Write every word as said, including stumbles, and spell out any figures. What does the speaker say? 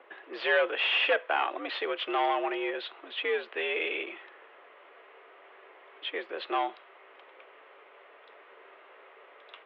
zero the ship out. Let me see which null I want to use. Let's use the, let's use this null.